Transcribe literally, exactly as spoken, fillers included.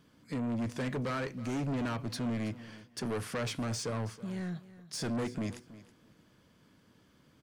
And when you think about it, gave me an opportunity to refresh myself, yeah. to make me